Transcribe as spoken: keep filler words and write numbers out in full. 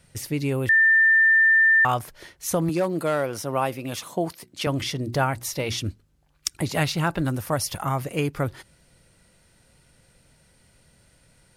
This video is of some young girls arriving at Howth Junction Dart Station. It actually happened on the first of April.